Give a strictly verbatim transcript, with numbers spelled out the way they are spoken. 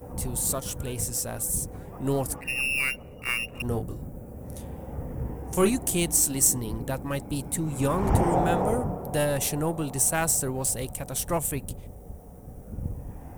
to such places as North Noble. For you kids listening that might be too young to remember, the Chernobyl disaster was a catastrophic